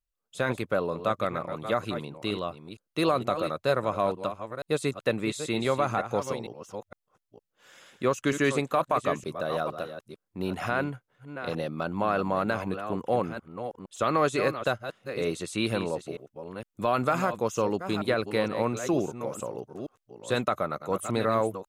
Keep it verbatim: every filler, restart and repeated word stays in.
Sänkipellon takana on Jahimin tila, tilan takana tervahauta ja sitten vissiin jo vähän kosolu. Jos kysyisin kapakan pitäjältä, niin hän, enemmän maailmaa nähnyt kuin on, sanoisi, että ei se siihen lopu, vaan vähäkosolupin jälkeen on suurkosolup. Sen takana Kotsmirau,